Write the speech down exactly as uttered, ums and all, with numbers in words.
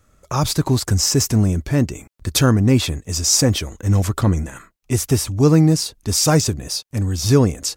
Obstacles consistently impending, determination is essential in overcoming them. It's this willingness, decisiveness, and resilience